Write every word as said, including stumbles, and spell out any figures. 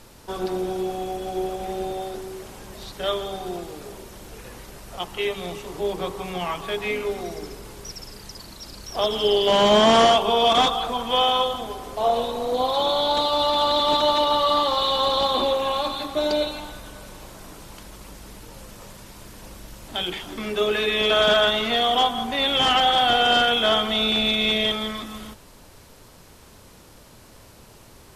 استووا أقيموا صفوفكم واعتدلوا. الله أكبر. الله أكبر. الحمد لله رب العالمين.